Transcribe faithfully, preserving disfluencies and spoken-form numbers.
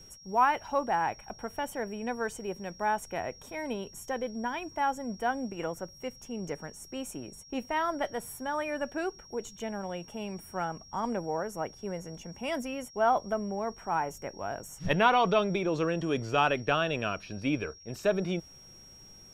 Wyatt Hoback, a professor of the University of Nebraska at Kearney, studied nine thousand dung beetles of fifteen different species. He found that the smellier the poop, which generally came from omnivores like humans and chimpanzees, well, the more prized it was. And not all dung beetles are into exotic dining options either. In seventeen